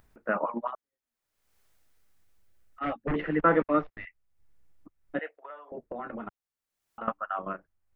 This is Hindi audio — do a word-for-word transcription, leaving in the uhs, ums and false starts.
है। और वहाँ हाँ बुर्ज खलीफा के पास में, अरे पूरा वो पॉन्ड बना बना हुआ है।